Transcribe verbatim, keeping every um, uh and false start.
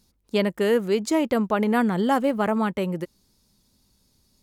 எனக்கு veg item பண்ணினா நல்லாவே வர மாட்டேங்குது.